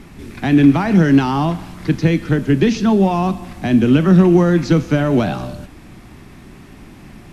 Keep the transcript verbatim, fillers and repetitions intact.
and invite her now to take her traditional walk and deliver her words of farewell.